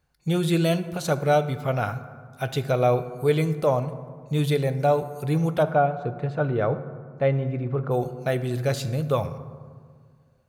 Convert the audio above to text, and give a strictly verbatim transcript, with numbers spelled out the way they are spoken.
New Zealand फोसाबग्रा बिफानआ आथिखालाव वेलिंटन, निउजिलेन्डआव Rimutaka जोबथेसालियाव दायनिगिरिफोरखौ नायबिजिरगासिनो दं।